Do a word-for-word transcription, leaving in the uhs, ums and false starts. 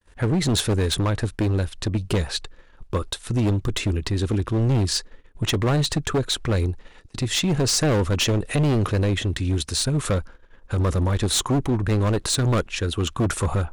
Her reasons for this might have been left to be guessed, but for the importunities of a little niece, which obliged her to explain that if she herself had shown any inclination to use the sofa, her mother might have scrupled being on it so much as was good for her.